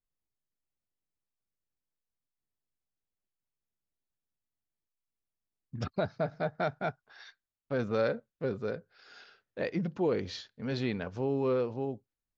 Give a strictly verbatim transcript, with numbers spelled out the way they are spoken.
Pois é, pois é. É, e depois, imagina, vou, uh, vou